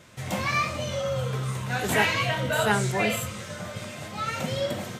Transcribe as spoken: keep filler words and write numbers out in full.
Is that sound voice?